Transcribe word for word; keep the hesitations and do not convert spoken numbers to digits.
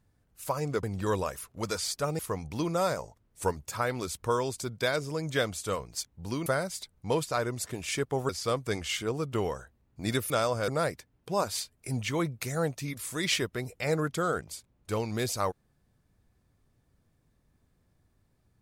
Find them in your life with a stunning from Blue Nile. From timeless pearls to dazzling gemstones, Blue Fast, most items can ship over something she'll adore. Need a Nile at night. Plus, enjoy guaranteed free shipping and returns. Don't miss our